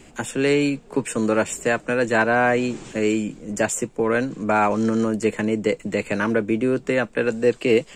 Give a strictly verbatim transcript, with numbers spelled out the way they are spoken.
আসলেই খুব সুন্দর আসছে। আপনারা যারা এই জার্সি পরেন বা অন্যান্য যেখানে দেখেন, আমরা ভিডিওতে আপনাদেরকে